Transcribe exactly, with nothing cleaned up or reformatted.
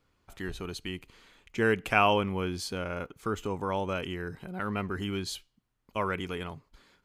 year, so to speak. Jared Cowan was uh, first overall that year, and I remember he was already, you know,